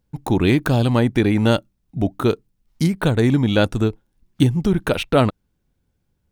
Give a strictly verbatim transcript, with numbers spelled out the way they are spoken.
കുറേ കാലമായി തിരയുന്ന ബുക്ക് ഈ കടയിലും ഇല്ലാത്തത് എന്തൊരു കഷ്ടാണ്.